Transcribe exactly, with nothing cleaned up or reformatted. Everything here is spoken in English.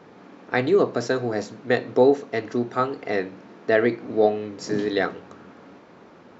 I knew A Person Who has Met Both Andrew Phang and Derek Wong Zi Liang